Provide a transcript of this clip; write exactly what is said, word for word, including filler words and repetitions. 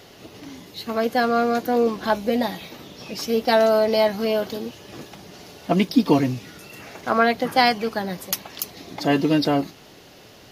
সবাই তো আমার মতো ভাববে না, সেই কারণে আর হয়ে ওঠেনি। আপনি কি করেন? আমার একটা চায়ের দোকান আছে। চায়ের দোকান চা